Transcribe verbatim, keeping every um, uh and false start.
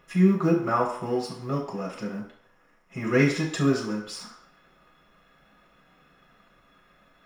few good mouthfuls of milk left in it. He raised it to his lips.